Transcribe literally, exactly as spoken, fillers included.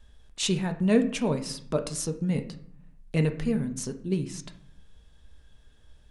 She had no choice but to submit, in appearance at least.